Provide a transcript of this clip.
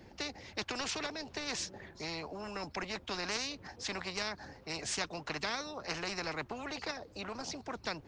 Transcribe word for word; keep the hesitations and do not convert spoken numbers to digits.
Esto no solamente es eh, un proyecto de ley, sino que ya eh, se ha concretado, es ley de la República y lo más importante,